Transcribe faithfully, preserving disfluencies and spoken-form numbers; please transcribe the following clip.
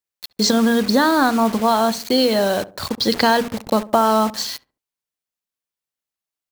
J'aimerais bien un endroit assez, heu, tropical, pourquoi pas